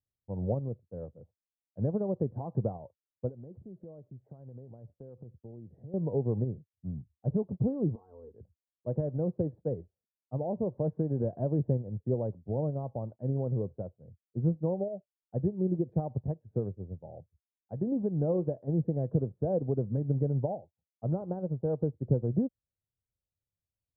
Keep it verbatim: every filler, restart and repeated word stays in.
one-on-one with the therapist. I never know what they talk about, but it makes me feel like he's trying to make my therapist believe him over me. Mm. I feel completely violated, like I have no safe space. I'm also frustrated at everything and feel like blowing up on anyone who upsets me. Is this normal? I didn't mean to get child protective services involved. I didn't even know that anything I could have said would have made them get involved. I'm not mad at the therapist because I do